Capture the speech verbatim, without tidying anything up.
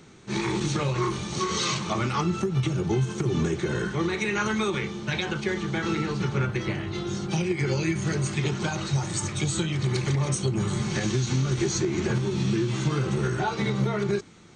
of an unforgettable filmmaker. We're making another movie. I got the Church of Beverly Hills to put up the cash. How do you get all your friends to get baptized just so you can make a monster movie? And his legacy that will live forever. How do you get started this?